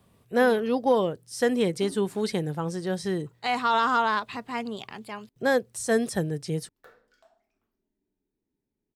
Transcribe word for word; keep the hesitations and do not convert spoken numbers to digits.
那如果身体的接触肤浅的方式就是哎、欸，好啦好啦，拍拍你啊这样子。那深层的接触